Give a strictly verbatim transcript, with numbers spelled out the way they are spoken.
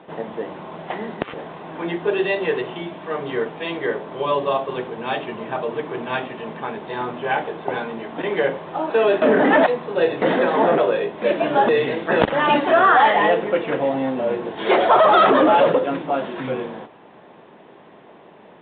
Same thing. When you put it in here, the heat from your finger boils off the liquid nitrogen. You have a liquid nitrogen kind of down jacket surrounding your finger, oh. so it's insulated internally. You have to put your whole hand out. Jump slide, just put it in.